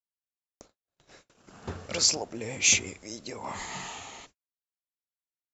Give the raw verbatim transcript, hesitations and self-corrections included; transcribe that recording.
расслабляющее видео.